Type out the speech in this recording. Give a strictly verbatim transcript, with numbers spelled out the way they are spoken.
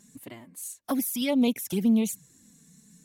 Confidence. Osea makes giving your